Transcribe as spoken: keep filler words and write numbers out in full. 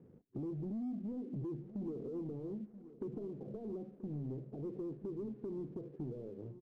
L'église de style roman est en croix latine avec un chevet semi-circulaire.